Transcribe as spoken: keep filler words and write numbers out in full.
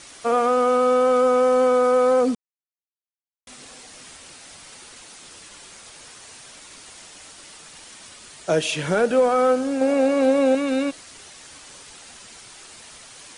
أشهد أن